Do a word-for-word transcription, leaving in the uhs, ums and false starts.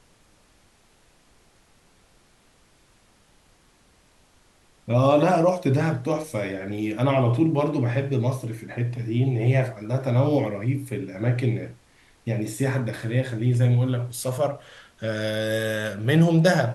اه لا، رحت دهب تحفة. يعني انا على طول برضو بحب مصر في الحتة دي، ان هي عندها تنوع رهيب في الاماكن. يعني السياحة الداخلية، خليه زي ما اقول لك، والسفر آه منهم دهب.